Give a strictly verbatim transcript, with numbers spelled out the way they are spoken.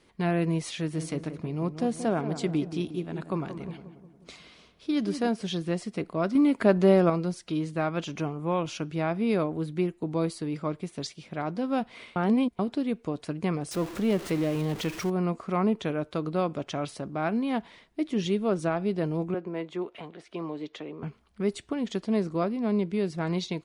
Narednih šezdesetak minuta sa vama će biti Ivana Komadina. hiljadu sedamsto šezdesete. godine, kada je londonski izdavač John Walsh objavio ovu zbirku Boyceovih orkestarskih radova, autor je po tvrdnjama svog prijatelja, inače čuvenog hroničara tog doba Charlesa Barneya, već uživao zavidan ugled među engleskim muzičarima. Već punih četrnaest godina on je bio zvaničnik